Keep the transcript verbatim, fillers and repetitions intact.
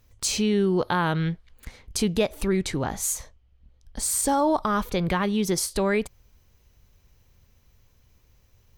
to um, to get through to us. So often God uses story